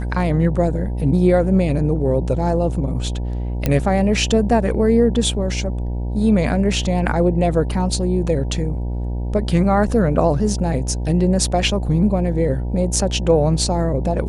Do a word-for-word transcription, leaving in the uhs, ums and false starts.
I am your brother, and ye are the man in the world that I love most. And if I understood that it were your disworship, ye may understand I would never counsel you thereto. But King Arthur and all his knights, and in especial Queen Guinevere, made such dole and sorrow that it